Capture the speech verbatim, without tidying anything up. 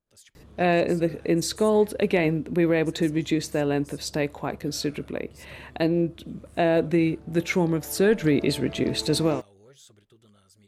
Uh, in, the, in Skald, again, we were able to reduce their length of stay quite considerably. And uh, the, the trauma of surgery is reduced as well.